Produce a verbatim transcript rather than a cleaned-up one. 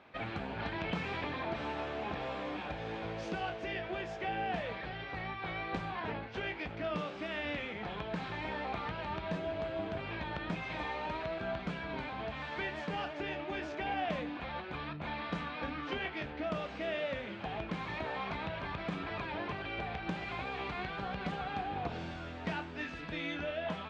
Starting whiskey, drinking cocaine, been starting whiskey and drinking cocaine. Got this feeling